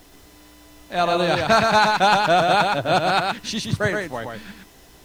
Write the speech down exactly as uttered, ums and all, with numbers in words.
Hallelujah. She's praying for you.